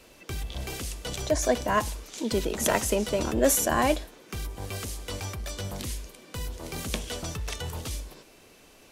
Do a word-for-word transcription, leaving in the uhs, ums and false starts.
just like that. And do the exact same thing on this side.